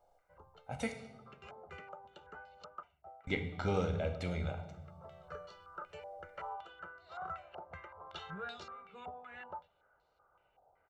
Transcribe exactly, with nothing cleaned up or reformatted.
I think get good at doing that.